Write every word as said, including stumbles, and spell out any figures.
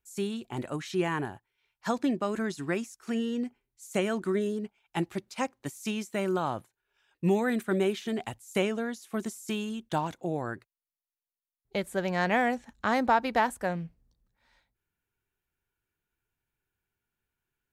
Sea, and Oceana, helping boaters race clean, sail green, and protect the seas they love. More information at sailors for the sea dot org. It's Living on Earth. I'm Bobby Bascom.